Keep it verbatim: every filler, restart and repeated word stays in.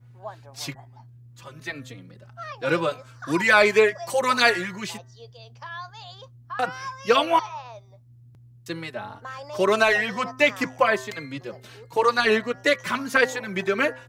지금 전쟁 중입니다. 여러분, 우리 아이들 코로나십구 시 영원 있습니다. 코로나십구 때 기뻐할 수 있는 믿음, 코로나십구 때 감사할 수 있는 믿음을